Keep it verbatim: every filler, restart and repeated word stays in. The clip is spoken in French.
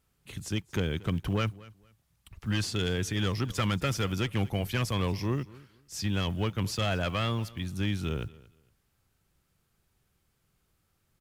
critiques euh, comme toi puissent euh, essayer leur jeu. Puis en même temps, ça veut dire qu'ils ont confiance en leur jeu. S'ils l'envoient comme ça à l'avance, puis ils se disent... Euh,